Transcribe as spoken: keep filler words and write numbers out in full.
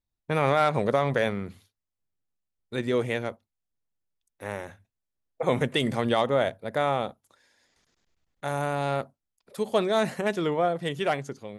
แน่นอนว่าผมก็ต้องเป็น Radiohead ครับอ่าผมเป็นติ่งทอมยอร์กด้วยแล้วก็อ่าทุกคนก็น่าจะรู้ว่าเพลงที่ดังสุดของ